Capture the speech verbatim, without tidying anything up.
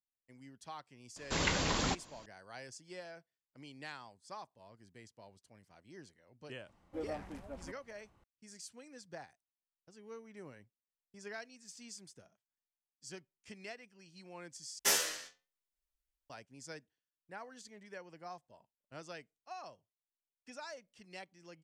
and we were talking. He said, you're a baseball guy, right? I said, yeah. I mean, now softball, because baseball was twenty-five years ago. But yeah. yeah. He's like, okay. He's like, swing this bat. I was like, what are we doing? He's like, I need to see some stuff. So kinetically, he wanted to see. Like, and he said, now we're just going to do that with a golf ball. And I was like, oh, because I had connected, like,